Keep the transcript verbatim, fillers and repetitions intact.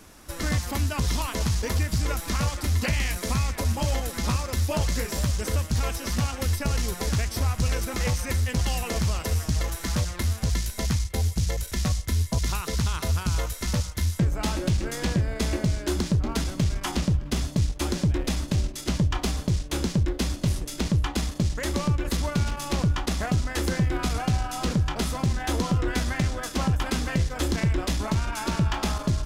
From the heart, it gives you the power to dance, power to move, power to focus. The subconscious mind will tell you that tribalism exists in all of us. Ha ha ha. It's all the man, all the man, all the man. People of this world, help me sing out loud a song that will remain with us and make us stand upright.